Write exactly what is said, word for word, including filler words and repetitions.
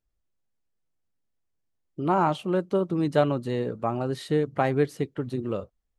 না আসলে তো তুমি জানো যে বাংলাদেশে প্রাইভেট সেক্টর যেগুলো